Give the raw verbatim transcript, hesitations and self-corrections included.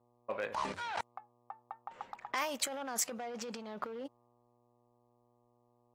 হবে। এই চলো না আজকে বাইরে যে ডিনার করি।